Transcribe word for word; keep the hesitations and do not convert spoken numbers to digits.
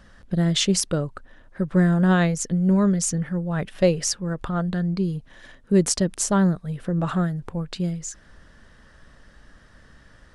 But as she spoke, her brown eyes, enormous in her white face, were upon Dundee, who had stepped silently from behind the portieres.